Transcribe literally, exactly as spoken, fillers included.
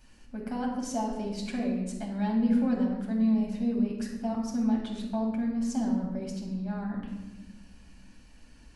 We caught the southeast trades, and ran before them for nearly three weeks without so much as altering a sound or bracing a yard.